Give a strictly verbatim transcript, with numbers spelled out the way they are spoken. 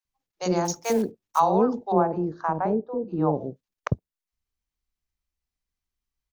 bere azken aholkuari jarraitu diogu.